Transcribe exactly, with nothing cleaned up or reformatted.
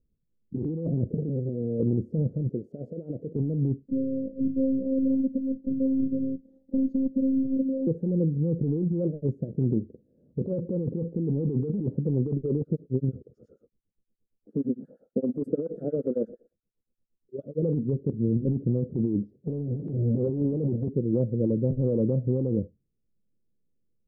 بيقولوا انا كاتب من الساعه خمسة للساعه سبعة انا كاتب ماده بس انا بذاكر بيجي والعب الساعتين دول وتقعد تعمل كده في كل مواد الجدول لحد ما الجدول يخلص وما بتستفادش حاجه في الاخر ولا بتذاكر ماده المايكروبيولوجي ولا بتذاكر ده ولا ده ولا ده ولا ده